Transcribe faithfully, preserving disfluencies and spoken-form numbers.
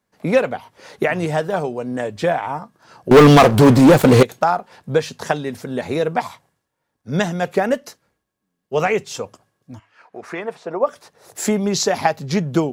يربح. يعني هذا هو النجاعة والمردودية في الهكتار باش تخلي الفلاح يربح مهما كانت وضعية السوق، وفي نفس الوقت في مساحات جد